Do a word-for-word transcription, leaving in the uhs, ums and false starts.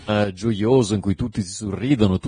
gioioso in cui tutti si sorridono,